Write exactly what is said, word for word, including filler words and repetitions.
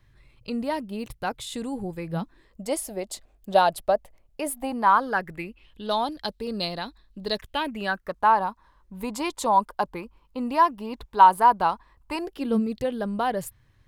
India gate ਤੱਕ ਸ਼ੁਰੂ ਹੋਵੇਗਾ, ਜਿਸ ਵਿੱਚ ਰਾਜਪਥ, ਇਸ ਦੇ ਨਾਲ ਲੱਗਦੇ ਲਾਅਨ ਅਤੇ ਨਹਿਰਾਂ, ਦਰੱਖਤਾਂ ਦੀਆਂ ਕਤਾਰਾਂ, ਵਿਜੈ ਚੌਕ ਅਤੇ ਇੰਡੀਆ ਗੇਟ ਪਲਾਜ਼ਾ ਦਾ ਤਿੰਨ ਕਿਲੋਮੀਟਰ ਲੰਬਾ ਰਸਤਾ